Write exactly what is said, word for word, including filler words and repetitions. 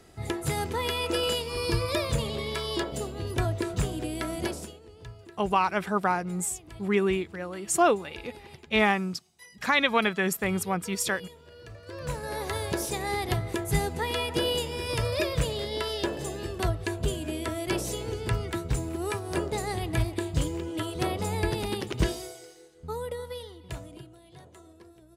A lot of her runs really, really slowly. And kind of one of those things once you start.